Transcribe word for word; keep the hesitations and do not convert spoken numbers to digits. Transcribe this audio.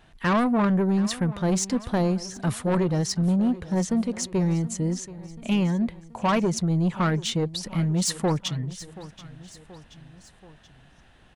Our wanderings from place to place afforded us many pleasant experiences and quite as many hardships and misfortunes.